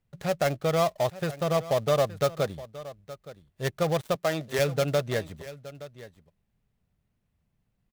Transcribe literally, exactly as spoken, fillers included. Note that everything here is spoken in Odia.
ତଥା ତାଙ୍କର ଅଫିସର ପଦ ରଦ୍ଦ କରି ଏକ ବର୍ଷ ପାଇଁ ଜେଲ୍ ଦଣ୍ଡ ଦିଆଯିବ।